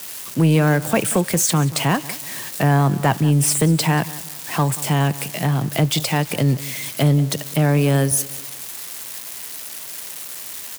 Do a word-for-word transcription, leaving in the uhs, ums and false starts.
We are quite focused on tech. Um, that means fintech, health tech, um, edutech, and, and areas